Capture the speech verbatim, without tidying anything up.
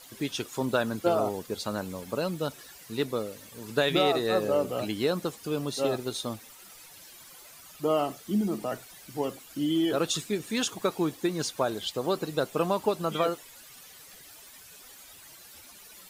кирпичик в фундамент да. его персонального бренда, либо в доверие да, да, да, клиентов к твоему да. сервису. Да, именно так. Вот. И... Короче, фишку какую-то ты не спалишь, что вот, ребят, промокод на два...